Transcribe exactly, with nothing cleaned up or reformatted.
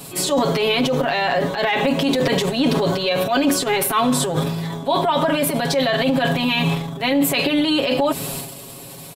जो होते हैं, जो अरेबिक की जो तजवीद होती है, फोनिक्स जो है, साउंड्स जो, वो प्रॉपर वे से बच्चे लर्निंग करते हैं। देन सेकेंडली एक और